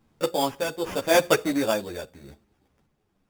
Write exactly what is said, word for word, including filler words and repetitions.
پہنچتا ہے تو سفید پٹی بھی غائب ہو جاتی ہے.